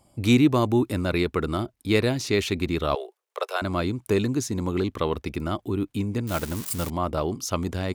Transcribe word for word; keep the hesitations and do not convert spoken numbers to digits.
ഗിരി ബാബു എന്നറിയപ്പെടുന്ന യെരാ ശേഷഗിരി റാവു, പ്രധാനമായും തെലുങ്ക് സിനിമകളിൽ പ്രവർത്തിക്കുന്ന ഒരു ഇന്ത്യൻ നടനും നിർമ്മാതാവും സംവിധായകനുമാണ്.